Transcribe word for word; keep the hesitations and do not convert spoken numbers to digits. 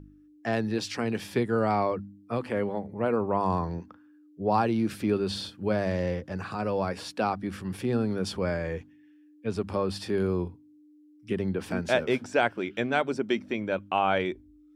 and just trying to figure out, okay, well, right or wrong, why do you feel this way, and how do I stop you from feeling this way, as opposed to getting defensive. Uh, exactly. And that was a big thing that I